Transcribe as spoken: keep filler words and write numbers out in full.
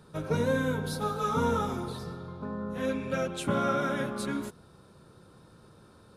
A glimpse of us, and I tried to